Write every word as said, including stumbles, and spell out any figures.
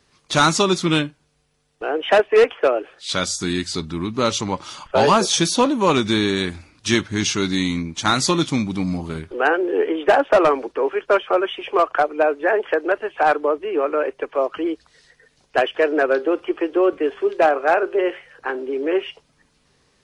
چند سالتونه؟ من شصت و یک سال. شصت و یک سال. درود بر شما. آقا از چه سالی وارد جبهه شدین؟ چند سالتون بود اون موقع؟ من هجده سالم بود. توفیق داشت حالا شش ماه قبل از جنگ خدمت سربازی حالا اتفاقی لشکر نود و دو تیپ دو دسول در غرب اندیمشق